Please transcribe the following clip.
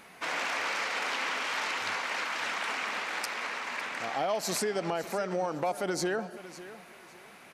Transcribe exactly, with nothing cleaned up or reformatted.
I also see that my friend Warren Buffett is here.